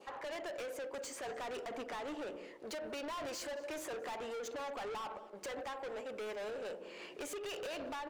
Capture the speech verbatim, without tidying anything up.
बात करें तो ऐसे कुछ सरकारी अधिकारी हैं जो बिना रिश्वत के सरकारी योजनाओं का लाभ जनता को नहीं दे रहे हैं। इसी की एक बात